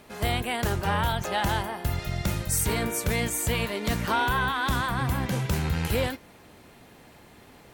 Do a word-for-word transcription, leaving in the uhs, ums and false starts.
Thinking about you since receiving your card. Can't